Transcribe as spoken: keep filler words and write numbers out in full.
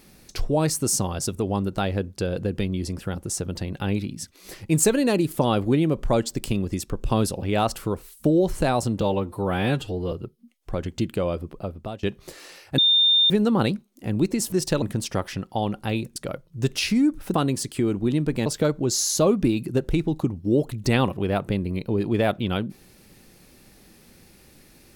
twice the size of the one that they had uh, they'd been using throughout the seventeen eighties. In seventeen eighty-five, William approached the king with his proposal. He asked for a four thousand dollars grant, although the project did go over, over budget, and gave him the money, and with this, this telling construction on a telescope. The tube for funding secured, William began. The telescope was so big that people could walk down it without bending it, without, you know,